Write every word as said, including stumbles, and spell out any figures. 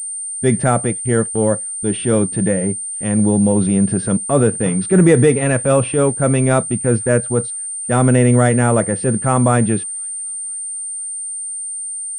big topic here for the show today, and we'll mosey into some other things. It's going to be a big N F L show coming up because that's what's dominating right now. Like I said, the Combine just